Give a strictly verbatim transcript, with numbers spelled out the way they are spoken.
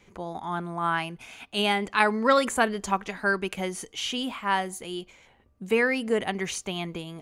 people online. And I'm really excited to talk to her because she has a very good understanding